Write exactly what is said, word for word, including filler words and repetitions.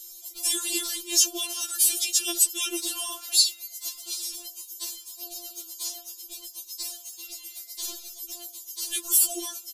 Clearing is one hundred fifty times better than ours. Number four.